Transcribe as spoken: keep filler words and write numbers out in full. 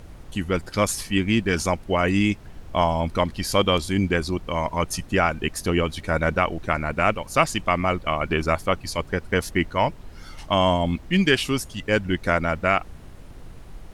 qui veulent transférer des employés um, comme qui sont dans une des autres uh, entités à l'extérieur du Canada au Canada. Donc ça, c'est pas mal uh, des affaires qui sont très, très fréquentes. Um, une des choses qui aide le Canada